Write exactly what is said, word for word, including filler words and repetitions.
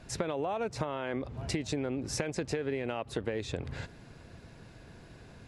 Spent a lot of time teaching them sensitivity and observation.